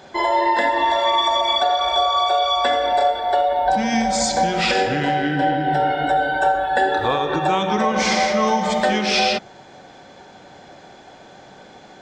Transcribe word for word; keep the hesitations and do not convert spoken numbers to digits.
Ты спеши, когда грущу в тиши.